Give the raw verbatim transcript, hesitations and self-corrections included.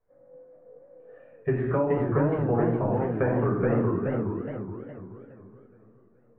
It's called the principle of favor.